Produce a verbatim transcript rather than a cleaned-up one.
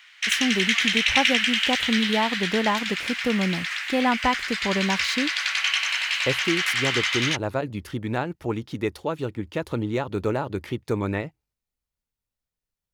de liquider trois virgule quatre milliards de dollars de crypto-monnaies. Quel impact pour le marché ? F T X vient d'obtenir l'aval du tribunal pour liquider trois virgule quatre milliards de dollars de crypto-monnaies.